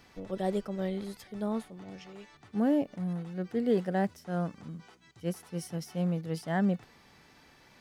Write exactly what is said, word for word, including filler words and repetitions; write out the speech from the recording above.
Ou regarder comment les autres ils dansent, ou manger. Мы э, любили играть э, в детстве со всеми друзьями.